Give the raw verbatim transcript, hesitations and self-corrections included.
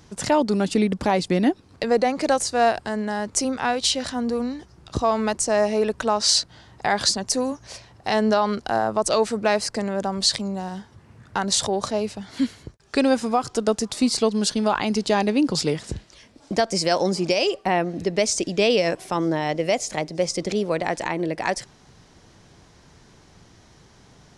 het geld doen als jullie de prijs winnen? We denken dat we een uh, teamuitje gaan doen. Gewoon met de hele klas ergens naartoe. En dan uh, wat overblijft kunnen we dan misschien uh, aan de school geven. Kunnen we verwachten dat dit fietslot misschien wel eind dit jaar in de winkels ligt? Dat is wel ons idee. Um, de beste ideeën van uh, de wedstrijd, de beste drie, worden uiteindelijk uitgevoerd.